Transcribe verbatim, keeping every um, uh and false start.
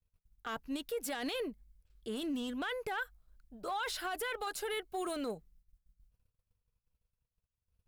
আপনি কি জানেন এই নির্মাণটা দশ হাজার বছরের পুরনো?